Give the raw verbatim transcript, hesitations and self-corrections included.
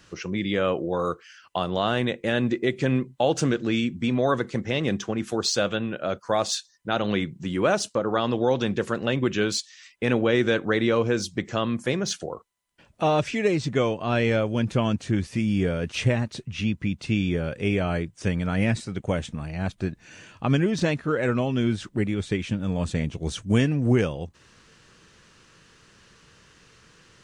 social media or online. And it can ultimately be more of a companion twenty-four seven across not only the U S, but around the world in different languages in a way that radio has become famous for. Uh, a few days ago, I uh, went on to the uh, Chat G P T uh, A I thing, and I asked it the question. I asked it, I'm a news anchor at an all-news radio station in Los Angeles. When will